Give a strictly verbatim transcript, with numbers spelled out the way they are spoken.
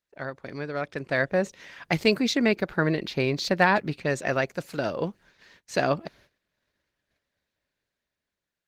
Our appointment with a reluctant therapist. I think we should make a permanent change to that because I like the flow. So